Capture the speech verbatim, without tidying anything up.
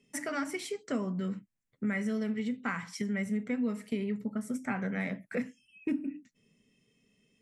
Acho que eu não assisti todo, mas eu lembro de partes, mas me pegou, fiquei um pouco assustada na época.